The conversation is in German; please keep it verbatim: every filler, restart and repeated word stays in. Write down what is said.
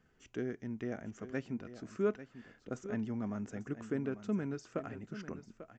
in der ein Verbrechen dazu führt, dass ein junger Mann sein Glück findet, zumindest für einige Stunden.